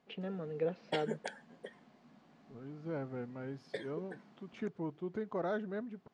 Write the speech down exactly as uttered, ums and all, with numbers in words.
né, mano? Engraçado. Pois é, velho, mas eu... Tu, tipo, tu tem coragem mesmo de